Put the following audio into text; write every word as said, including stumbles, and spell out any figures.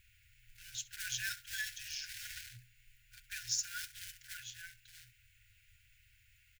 Nosso projeto é de junho, está pensando no projeto